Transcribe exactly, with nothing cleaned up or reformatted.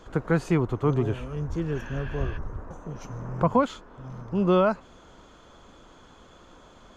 Так красиво тут выглядишь. Да, интересная пара. Похож? Похож? Да.